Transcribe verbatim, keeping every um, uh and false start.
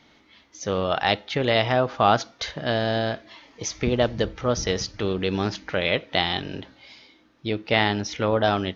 So actually I have fast uh, speed up the process to demonstrate, and you can slow down it